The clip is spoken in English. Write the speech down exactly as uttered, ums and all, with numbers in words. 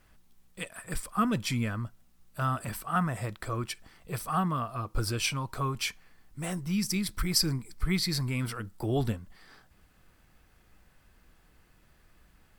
if I'm a G M, uh, if I'm a head coach, if I'm a, a positional coach, man, these these preseason preseason games are golden.